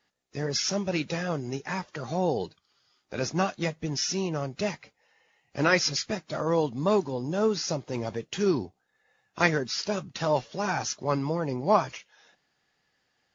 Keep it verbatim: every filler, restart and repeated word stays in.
There is somebody down in the after hold that has not yet been seen on deck, and I suspect our old Mogul knows something of it too. I heard Stubb tell Flask one morning watch